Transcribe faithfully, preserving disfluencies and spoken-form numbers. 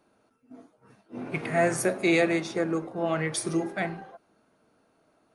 It has the AirAsia logo on its roof and